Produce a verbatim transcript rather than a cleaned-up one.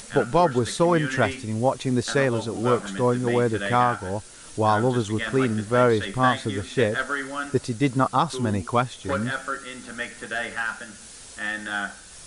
But Bob was so interested in watching the sailors at work stowing away the cargo while others were cleaning various parts of the ship that he did not ask many questions. Put effort in to make today happen, and uh,